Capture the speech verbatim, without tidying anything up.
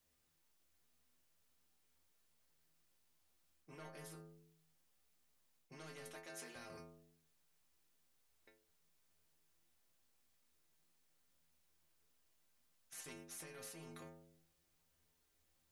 No, eso... No, ya está cancelado. Sí, cero cinco.